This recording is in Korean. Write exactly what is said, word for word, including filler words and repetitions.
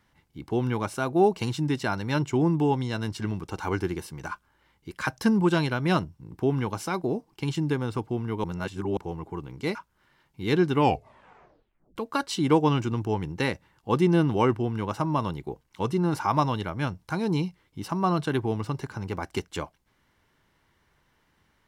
이 보험료가 싸고 갱신되지 않으면 좋은 보험이냐는 질문부터 답을 드리겠습니다. 이 같은 보장이라면 보험료가 싸고 갱신되면서 보험료가 낮은 보험을 고르는 게, 예를 들어 똑같이 일억 원을 주는 보험인데 어디는 월 보험료가 삼만 원이고 어디는 사만 원이라면 당연히 이 삼만 원짜리 보험을 선택하는 게 맞겠죠.